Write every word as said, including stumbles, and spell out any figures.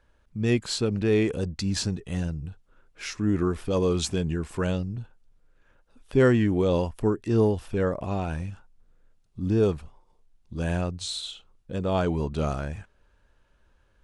Make some day a decent end, shrewder fellows than your friend. Fare you well, for ill fare I. Live, lads, and I will die.